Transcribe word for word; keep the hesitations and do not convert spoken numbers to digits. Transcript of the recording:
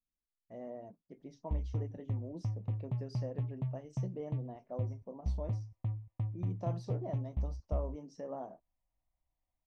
é, e principalmente letra de música, porque o teu cérebro ele tá recebendo, né, aquelas informações e tá absorvendo, né? Então, se tu tá ouvindo, sei lá,